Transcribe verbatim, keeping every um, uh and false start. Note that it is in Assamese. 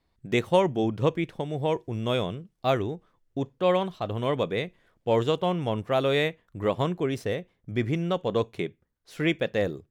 দেশৰ বৌদ্ধপীঠসমূহৰ উন্নয়ন আৰু উত্তৰণ সাধনৰ বাবে পৰ্যটন মন্ত্ৰালয়ে গ্ৰহণ কৰিছে বিভিন্ন পদক্ষেপ: শ্ৰী পেটেল